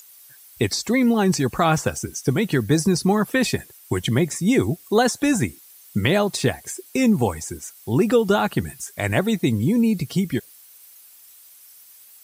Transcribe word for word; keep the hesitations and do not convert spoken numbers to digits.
It streamlines your processes to make your business more efficient, which makes you less busy. Mail checks, invoices, legal documents, and everything you need to keep your